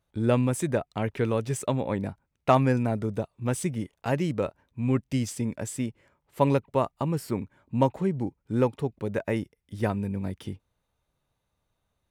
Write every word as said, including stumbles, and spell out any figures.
ꯂꯝ ꯑꯁꯤꯗ ꯑꯥꯔꯀꯤꯑꯣꯂꯣꯖꯤꯁꯠ ꯑꯃ ꯑꯣꯏꯅ, ꯇꯥꯃꯤꯜ ꯅꯥꯗꯨꯗ ꯃꯁꯤꯒꯤ ꯑꯔꯤꯕ ꯃꯨꯔꯇꯤꯁꯤꯡ ꯑꯁꯤ ꯐꯪꯂꯛꯄ ꯑꯃꯁꯨꯡ ꯃꯈꯣꯏꯕꯨ ꯂꯧꯊꯣꯛꯄꯗ ꯑꯩ ꯌꯥꯝꯅ ꯅꯨꯡꯉꯥꯏꯈꯤ꯫